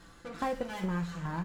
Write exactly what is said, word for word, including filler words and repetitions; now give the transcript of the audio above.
คนไข้เป็นอะไรมาคะ